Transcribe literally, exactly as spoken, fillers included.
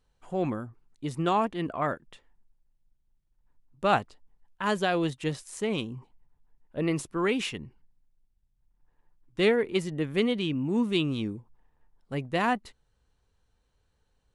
Homer, is not an art, but, as I was just saying, an inspiration. There is a divinity moving you like that